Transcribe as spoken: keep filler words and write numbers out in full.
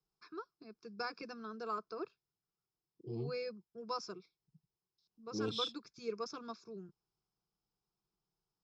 لحمة هي بتتباع كده من عند العطار مم. و... وبصل بصل ماشي. برضو كتير، بصل مفروم.